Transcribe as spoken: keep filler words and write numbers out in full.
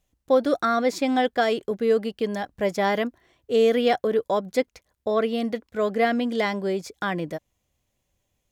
പൊതു ആവശ്യങ്ങൾക്കായി ഉപയോഗിക്കുന്ന പ്രചാരം ഏറിയ ഒരു ഒബ്ജക്റ്റ് ഓറിയന്റഡ് പ്രോഗ്രാമിംഗ് ലാംഗുവേജ് ആണിത്.